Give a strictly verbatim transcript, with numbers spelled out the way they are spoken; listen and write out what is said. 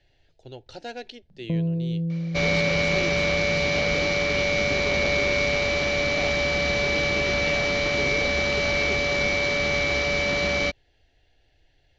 この肩書きっていうのにどうしても左右されてしまう